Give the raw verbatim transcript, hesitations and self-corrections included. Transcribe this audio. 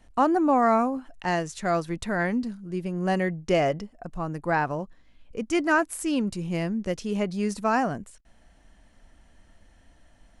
On the morrow, as Charles returned, leaving Leonard dead upon the gravel, it did not seem to him that he had used violence.